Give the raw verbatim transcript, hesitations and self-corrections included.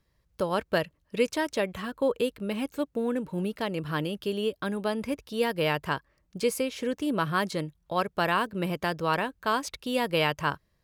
तौर पर ऋचा चड्ढा को एक महत्वपूर्ण भूमिका निभाने के लिए अनुबंधित किया गया था, जिसे श्रुति महाजन और पराग मेहता द्वारा कास्ट किया गया था।